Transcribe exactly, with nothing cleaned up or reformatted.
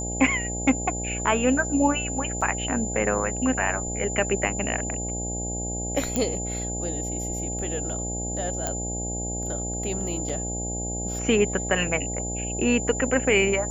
Hay unos muy, muy fashion, pero es muy raro el capitán generalmente. Bueno, sí, sí, sí, pero no, la verdad, no, Team Ninja. Sí, totalmente. ¿Y tú qué preferirías?